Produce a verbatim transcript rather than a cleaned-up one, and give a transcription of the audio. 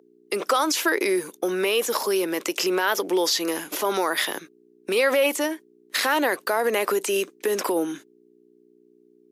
Een kans voor u om mee te groeien met de klimaatoplossingen van morgen. Meer weten? Ga naar carbon equity punt com.